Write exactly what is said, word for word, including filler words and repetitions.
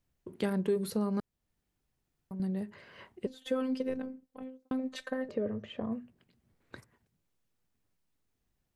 Yani duygusal anlamları. E, tutuyorum ki dedim. O yüzden çıkartıyorum şu an.